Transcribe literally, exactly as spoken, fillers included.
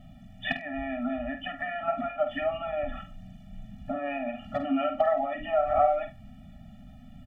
Sí, de, de hecho que la Federación de, de Camioneros Paraguayos ha